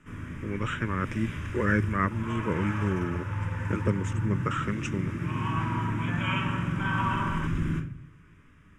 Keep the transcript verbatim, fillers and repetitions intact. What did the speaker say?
ومدخن عتيد وقاعد مع ابني بقول له انت المفروض ما تدخنش وما